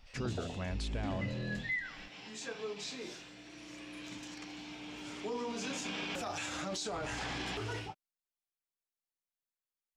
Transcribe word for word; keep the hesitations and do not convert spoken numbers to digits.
Trigger glanced down. You said room C. What room is this? I'm sorry.